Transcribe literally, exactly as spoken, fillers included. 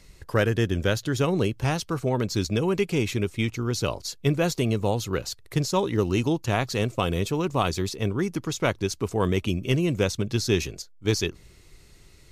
Accredited investors only. Past performance is no indication of future results. Investing involves risk. Consult your legal, tax, and financial advisors and read the prospectus before making any investment decisions. Visit